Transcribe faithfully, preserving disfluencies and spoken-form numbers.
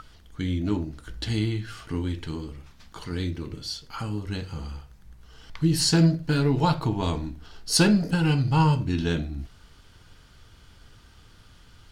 Qui nunc te fruitur credulus aurea, qui semper vacuam, semper amabilem,